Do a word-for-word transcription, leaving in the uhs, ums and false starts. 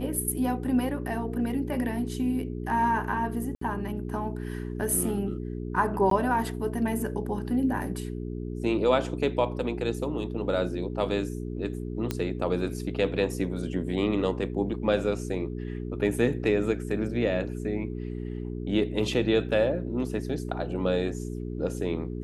e é o primeiro, é o primeiro integrante a, a visitar, né? Então, assim, uhum. agora eu acho que vou ter mais oportunidade. Sim, eu acho que o K-pop também cresceu muito no Brasil. Talvez, não sei, talvez eles fiquem apreensivos de vir e não ter público, mas assim, eu tenho certeza que se eles viessem, e encheria até, não sei se um estádio, mas assim...